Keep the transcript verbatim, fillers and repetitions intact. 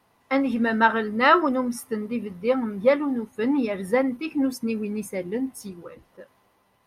Anegmam aɣelnaw n ummesten d ibeddi mgal unufen yerzan tiknussniwin isallen d tiywalt.